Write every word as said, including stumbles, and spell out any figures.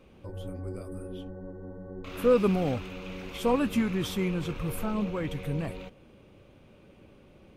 and with others. Furthermore, solitude is seen as a profound way to connect.